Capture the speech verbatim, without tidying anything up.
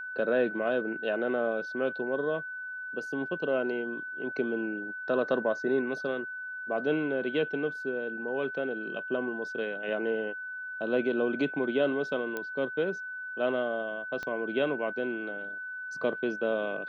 كان رايق معايا بن- يعني انا سمعته مره بس من فتره، يعني يمكن من ثلاث اربع سنين مثلا. بعدين رجعت لنفس الموال تاني، الافلام المصريه يعني. الاقي لو لقيت مرجان مثلا وسكار فيس، لا انا هسمع مرجان وبعدين سكار فيس ده